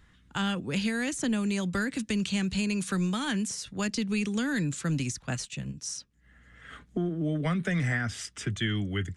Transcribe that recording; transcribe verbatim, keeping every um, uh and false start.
Uh, Harris and O'Neill Burke have been campaigning for months. What did we learn from these questions? Well, one thing has to do with